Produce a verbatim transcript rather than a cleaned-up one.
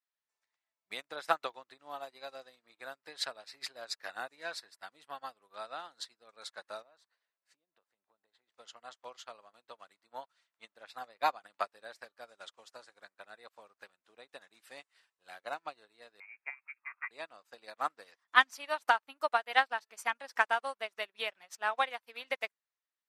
Mientras tanto, continúa la llegada de inmigrantes a las Islas Canarias. Esta misma madrugada han sido rescatadas ciento cincuenta y seis personas por salvamento marítimo mientras navegaban en pateras cerca de las costas de Gran Canaria, Fuerteventura y Tenerife, la gran mayoría de Celia Hernández. Han sido hasta cinco pateras las que se han rescatado desde el viernes. La Guardia Civil detectó